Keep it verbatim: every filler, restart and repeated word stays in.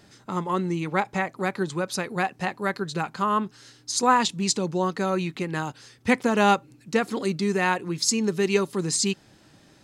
um, on the Rat Pack Records website, rat pack records dot com slash Beasto Blanco. You can uh, pick that up. Definitely do that. We've seen the video for the sequel.